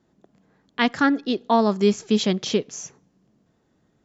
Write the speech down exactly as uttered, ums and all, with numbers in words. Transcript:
I can't eat all of this Fish and Chips